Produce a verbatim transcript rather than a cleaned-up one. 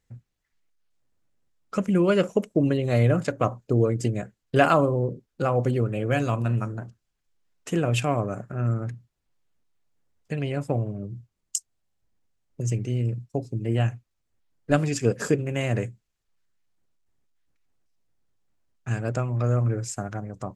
ก็ไม่รู้ว่าจะควบคุมมันยังไงนอกจากปรับตัวจริงๆอ่ะแล้วเอาเราไปอยู่ในแวดล้อมนั้นๆอ่ะที่เราชอบอ่ะเออเรื่องนี้ก็คงเป็นสิ่งที่ควบคุมได้ยากแล้วมันจะเกิดขึ้นแน่ๆเลยอ่าก็ต้องก็ต้องดูสถานการณ์กันต่อ